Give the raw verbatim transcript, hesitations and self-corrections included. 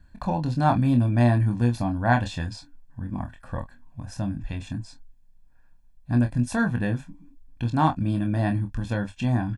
Cole does not mean a man who lives on radishes, remarked Crook with some impatience. And the conservative does not mean a man who preserves jam.